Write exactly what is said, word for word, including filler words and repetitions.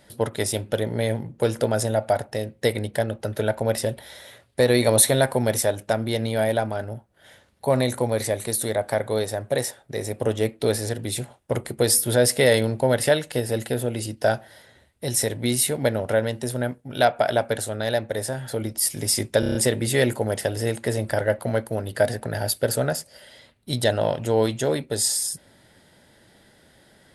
porque siempre me he vuelto más en la parte técnica, no tanto en la comercial, pero digamos que en la comercial también iba de la mano con el comercial que estuviera a cargo de esa empresa, de ese proyecto, de ese servicio, porque pues tú sabes que hay un comercial que es el que solicita el servicio, bueno, realmente es una, la, pa- la persona de la empresa solicita el servicio y el comercial es el que se encarga como de comunicarse con esas personas y ya no, yo voy yo y pues